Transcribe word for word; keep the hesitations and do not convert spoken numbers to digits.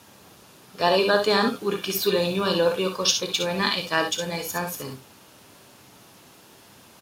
Garai batean Urkizu leinua Elorrioko ospetsuena eta ahaltsuena izan zen.